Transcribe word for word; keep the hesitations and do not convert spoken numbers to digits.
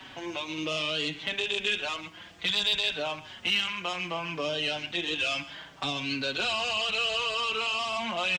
bum boy, dum, dum, yum bum bum boy, yum dum, um the do do do.